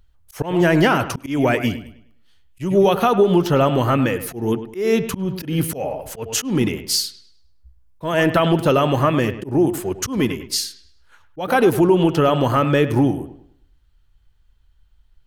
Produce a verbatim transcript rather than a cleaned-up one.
From Nyanya to A Y E. Yuguwakabo Murtala Mohammed for road A two three four for two minutes. Come enter Murtala Mohammed road for two minutes. Waka dey follow Murtala Mohammed road.